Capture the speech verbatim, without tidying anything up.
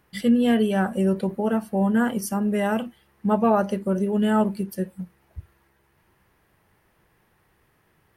Ingeniaria edo topografo ona izan behar mapa bateko erdigunea aurkitzeko.